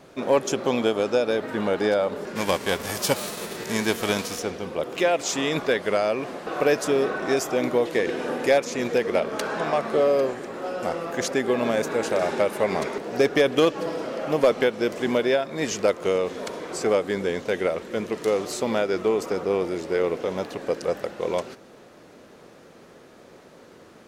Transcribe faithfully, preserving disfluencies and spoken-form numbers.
Orice punct de vedere, primăria nu va pierde aici, indiferent ce se întâmplă. Chiar și integral, prețul este încă ok. Chiar și integral. Numai că na, câștigul nu mai este așa performant. De pierdut, nu va pierde primăria nici dacă se va vinde integral, pentru că suma de două sute douăzeci de euro pe metru pătrat acolo